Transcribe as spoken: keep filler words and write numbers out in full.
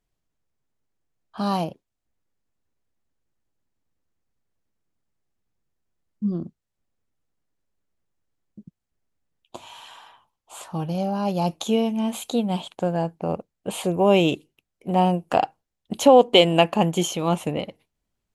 はい。うん。それは野球が好きな人だと、すごい、なんか、頂点な感じしますね。